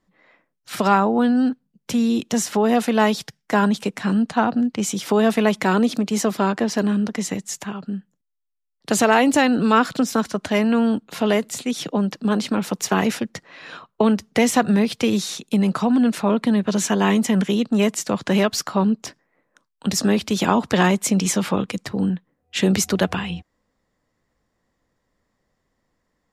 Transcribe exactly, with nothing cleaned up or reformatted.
Frauen, die das vorher vielleicht gar nicht gekannt haben, die sich vorher vielleicht gar nicht mit dieser Frage auseinandergesetzt haben. Das Alleinsein macht uns nach der Trennung verletzlich und manchmal verzweifelt. Und deshalb möchte ich in den kommenden Folgen über das Alleinsein reden, jetzt wo auch der Herbst kommt. Und das möchte ich auch bereits in dieser Folge tun. Schön bist du dabei.